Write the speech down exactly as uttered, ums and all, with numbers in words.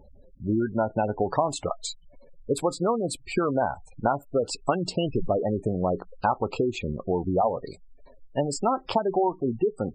weird mathematical constructs. It's what's known as pure math, math that's untainted by anything like application or reality. And it's not categorically different